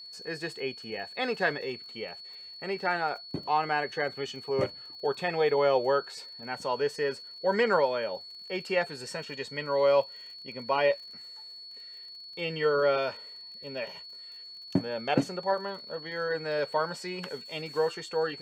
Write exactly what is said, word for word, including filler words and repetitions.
is just A T F. Anytime A T F. Anytime uh, automatic transmission fluid or ten weight oil works, and that's all this is. Or mineral oil. A T F is essentially just mineral oil. You can buy it in your uh, in the the medicine department of your in the pharmacy of any grocery store. You